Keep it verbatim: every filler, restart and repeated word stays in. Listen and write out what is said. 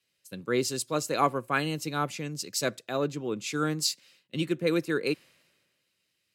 than braces. Plus, they offer financing options, accept eligible insurance, and you could pay with your